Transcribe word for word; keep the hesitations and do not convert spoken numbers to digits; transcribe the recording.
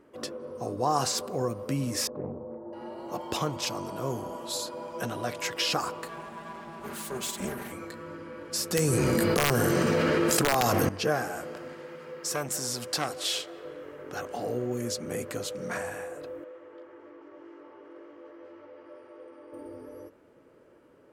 A wasp or a bee, a punch on the nose, an electric shock, your first hearing, sting, burn, throb, and jab, senses of touch that always make us mad.